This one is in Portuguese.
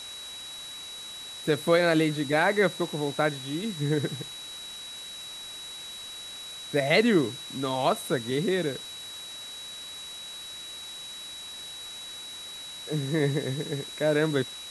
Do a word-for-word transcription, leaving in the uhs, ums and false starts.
Você foi na Lady Gaga, ficou com vontade de ir? Sério? Nossa, guerreira. Caramba,